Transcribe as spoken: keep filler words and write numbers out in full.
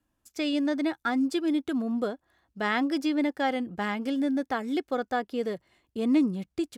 ചെയ്യുന്നതിന് അഞ്ച് മിനിറ്റ് മുമ്പ് ബാങ്ക് ജീവനക്കാരൻ ബാങ്കിൽ നിന്ന് തള്ളിപ്പുറത്താക്കിയത് എന്നെ ഞെട്ടിച്ചു.